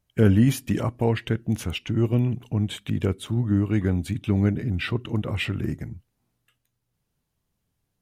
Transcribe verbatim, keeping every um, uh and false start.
Er ließ die Abbaustätten zerstören und die dazugehörigen Siedlungen in Schutt und Asche legen.